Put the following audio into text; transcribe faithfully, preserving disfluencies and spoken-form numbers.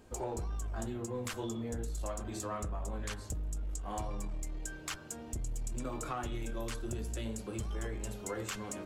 Quote, I need a room full of mirrors so I can be surrounded by winners. Um, you know, Kanye goes through his things, but he's very inspirational and